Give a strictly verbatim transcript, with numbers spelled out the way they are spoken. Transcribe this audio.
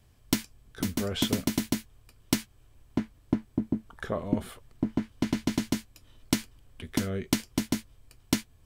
compressor, cut off, decay,